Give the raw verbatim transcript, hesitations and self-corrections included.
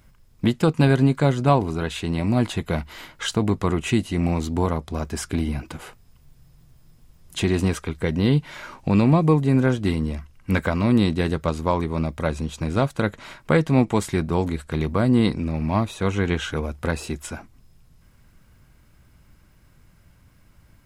Ведь тот наверняка ждал возвращения мальчика, чтобы поручить ему сбор оплаты с клиентов. Через несколько дней у Нума был день рождения. Накануне дядя позвал его на праздничный завтрак, поэтому после долгих колебаний Нума все же решил отпроситься.